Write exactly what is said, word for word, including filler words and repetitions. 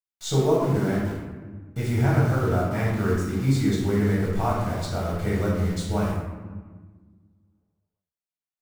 So welcome to Anchor. If you haven't heard about Anchor, it's the easiest way to make a podcast. Okay, let me explain.